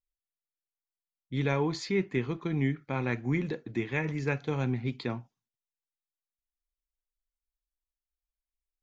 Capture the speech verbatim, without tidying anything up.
Il a aussi été reconnu par la Guilde des réalisateurs américains.